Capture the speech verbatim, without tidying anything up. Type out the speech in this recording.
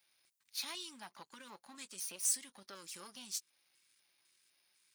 社員が心を込めて接することを表現し